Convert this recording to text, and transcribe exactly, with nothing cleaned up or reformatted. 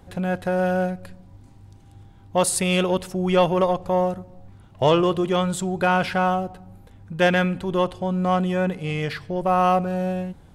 netek. A szél ott fúj, ahol akar, hallod ugyan zúgását, de nem tudod, honnan jön és hová megy.